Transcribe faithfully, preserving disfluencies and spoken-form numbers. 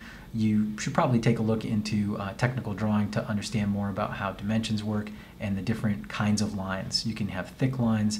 You should probably take a look into uh, technical drawing to understand more about how dimensions work and the different kinds of lines. You can have thick lines